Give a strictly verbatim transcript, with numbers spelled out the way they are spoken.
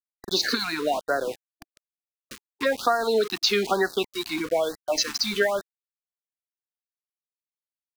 which is clearly a lot better. And finally, with the two hundred fifty gigabyte S S D drive,